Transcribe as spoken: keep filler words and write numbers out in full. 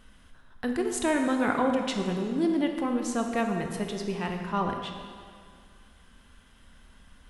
I'm going to start among our older children a limited form of self-government such as we had in college.